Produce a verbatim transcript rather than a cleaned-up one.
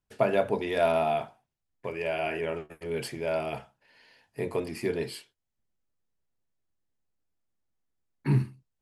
España podía, podía ir a la universidad en condiciones.